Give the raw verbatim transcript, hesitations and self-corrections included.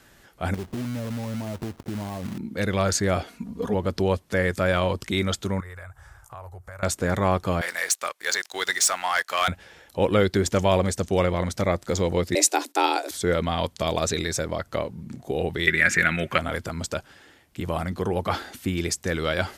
vähän niin kuin tunnelmoimaan ja tutkimaan erilaisia ruokatuotteita ja oot kiinnostunut niiden alkuperästä ja raaka-aineista. Ja sitten kuitenkin samaan aikaan löytyy sitä valmista, puolivalmista ratkaisua. Voit istahtaa syömään, ottaa lasillisen vaikka kuohuviiniä siinä mukana. Eli tämmöistä kivaa niin kuin ruokafiilistelyä. Ja